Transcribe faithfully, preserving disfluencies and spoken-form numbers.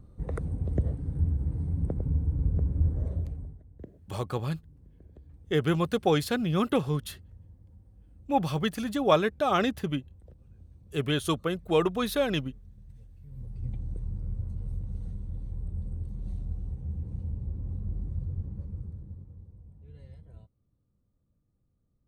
ଭଗବାନ, ଏବେ ମତେ ପଇସା ନିଅଣ୍ଟ ହଉଚି । ମୁଁ ଭାବିଥିଲି ଯେ ୱାଲେଟଟା ଆଣିଥିବି । ଏବେ ଏସବୁ ପାଇଁ କୁଆଡ଼ୁ ପଇସା ଆଣିବି?